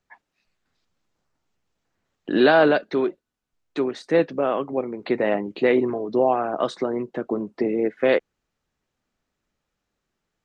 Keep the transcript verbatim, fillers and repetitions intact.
لا لا، تو... تويستات بقى اكبر من كده، يعني تلاقي الموضوع اصلا انت كنت فا